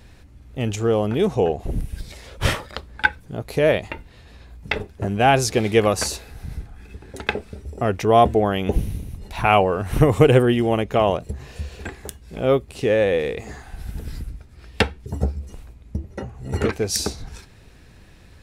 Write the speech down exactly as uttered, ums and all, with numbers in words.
and drill a new hole. Okay, and that is going to give us our draw boring power, or whatever you want to call it. Okay, get this